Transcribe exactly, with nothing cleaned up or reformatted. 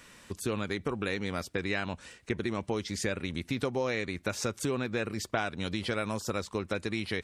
dei problemi, ma speriamo che prima o poi ci si arrivi. Tito Boeri, tassazione del risparmio, dice la nostra ascoltatrice,